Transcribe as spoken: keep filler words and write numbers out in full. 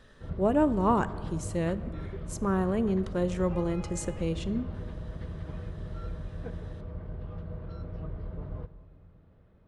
"What a lot," he said, smiling in pleasurable anticipation.